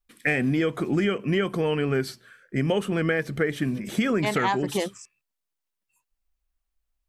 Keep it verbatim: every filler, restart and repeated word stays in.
and neo neo-colonialist emotional emancipation healing and circles. Advocates.